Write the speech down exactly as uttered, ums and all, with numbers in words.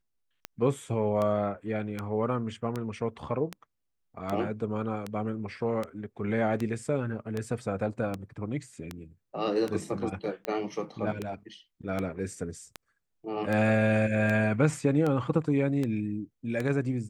بص هو يعني هو انا مش بعمل مشروع تخرج على اه. قد ما انا بعمل مشروع للكليه عادي. لسه انا أنا لسه في سنه ثالثه ميكاترونكس يعني. اه، اذا كنت لسه فاكر ما بتعمل مشروع لا تخرج. لا ماشي. لا لا لسه لسه اه. آه بس يعني انا خططي يعني ال- الاجازه دي